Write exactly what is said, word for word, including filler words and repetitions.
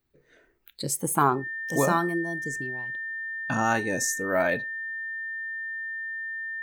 Just the song. The well, song in the Disney ride. Ah, yes, the ride.